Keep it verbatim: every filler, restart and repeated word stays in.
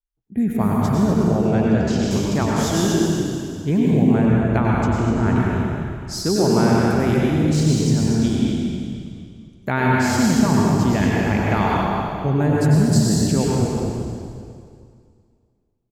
律法成了我们的启蒙教师，领我们到基督那里，使我们可以因信称义。但信道既然开道，我们从此就